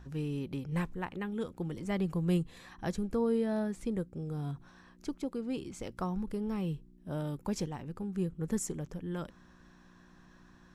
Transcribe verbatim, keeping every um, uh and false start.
về để nạp lại năng lượng cùng với lại gia đình của mình. À, chúng tôi uh, xin được uh, chúc cho quý vị sẽ có một cái ngày uh, quay trở lại với công việc nó thật sự là thuận lợi.